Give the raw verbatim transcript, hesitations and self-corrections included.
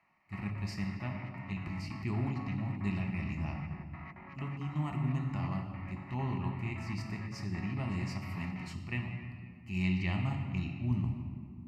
que representa el principio último de la realidad. Longuino argumentaba que todo lo que existe se deriva de esa fuente suprema, que él llama el Uno.